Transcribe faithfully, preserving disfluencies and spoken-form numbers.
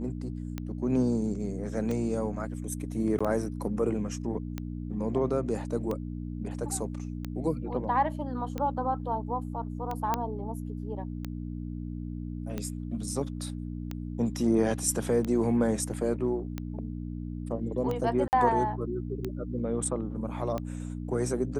إن أنتِ تكوني غنية ومعاكِ فلوس كتير وعايزة تكبّري المشروع، الموضوع ده بيحتاج وقت، بيحتاج صبر وجهد وانت طبعًا. عارف المشروع ده برضه هيوفر فرص عمل لناس كتيرة. هيس بالضبط، أنتِ هتستفادي وهُم هيستفادوا، مم. فالموضوع محتاج ويبقى كده يكبر، يكبر، يكبر لحد ما يوصل لمرحلة كويسة جدًا.